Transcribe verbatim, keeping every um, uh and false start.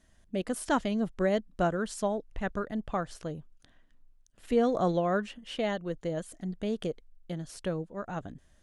Make a stuffing of bread, butter, salt, pepper, and parsley. Fill a large shad with this and bake it in a stove or oven.